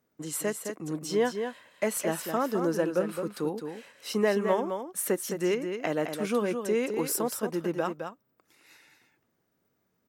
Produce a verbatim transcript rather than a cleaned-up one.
dix-sept nous dire « Est-ce la fin de nos albums photos ? Finalement, cette idée, elle a toujours été au centre des débats ?»